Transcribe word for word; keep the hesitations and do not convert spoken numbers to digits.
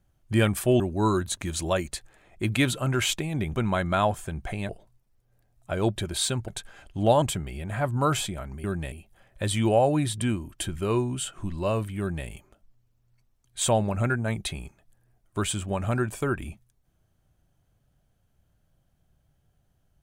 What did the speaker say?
The unfolded words gives light. It gives understanding in my mouth and pain. I open to the simple, long to me and have mercy on me, your name, as you always do to those who love your name. Psalm one hundred nineteen, verses one hundred thirty